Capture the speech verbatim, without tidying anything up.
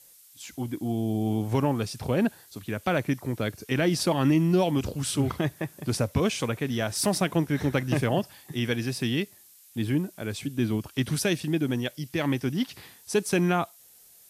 Au, au volant de la Citroën, sauf qu'il n'a pas la clé de contact. Et là, il sort un énorme trousseau de sa poche sur laquelle il y a cent cinquante clés de contact différentes et il va les essayer les unes à la suite des autres. Et tout ça est filmé de manière hyper méthodique. Cette scène-là,